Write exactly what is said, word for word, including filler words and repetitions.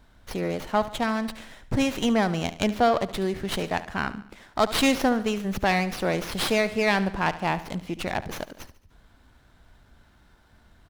serious health challenge, please email me at info at julie foucher dot com. I'll choose some of these inspiring stories to share here on the podcast in future episodes.